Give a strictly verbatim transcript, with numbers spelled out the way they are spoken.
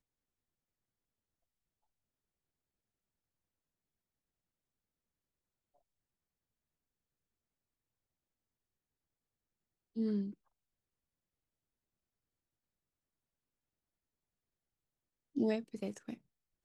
Ừ. Ouais, peut-être, ouais.